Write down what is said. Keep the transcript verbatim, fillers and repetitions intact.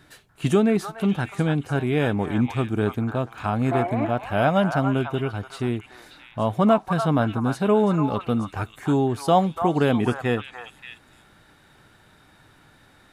기존에 있었던 다큐멘터리에 뭐 인터뷰라든가 강의라든가 다양한 장르들을 같이 어, 혼합해서 만드는 새로운 어떤 다큐성 프로그램 이렇게